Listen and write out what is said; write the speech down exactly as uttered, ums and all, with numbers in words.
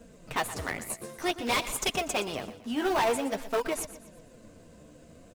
customers. Click Next to continue. Utilizing the focus